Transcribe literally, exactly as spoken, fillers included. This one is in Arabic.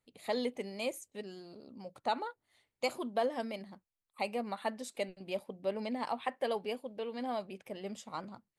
خلت الناس في المجتمع تاخد بالها منها، حاجة ما حدش كان بياخد باله منها، او حتى لو بياخد باله منها ما بيتكلمش عنها.